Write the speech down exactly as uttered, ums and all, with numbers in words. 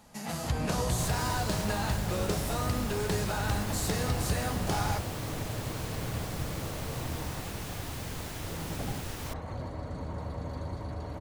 No silent night, but a thunder divine sends empire.